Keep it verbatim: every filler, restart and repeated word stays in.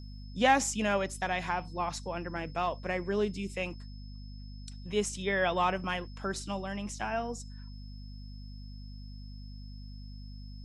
yes, you know, it's that I have law school under my belt, but I really do think this year, a lot of my personal learning styles